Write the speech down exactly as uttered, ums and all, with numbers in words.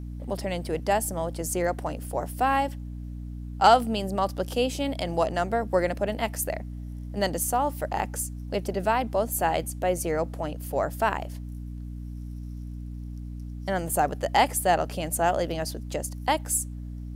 will turn into a decimal, which is zero point four five. Of means multiplication, and what number? We're going to put an x there. And then to solve for x, we have to divide both sides by zero point four five. And on the side with the x, that'll cancel out, leaving us with just x.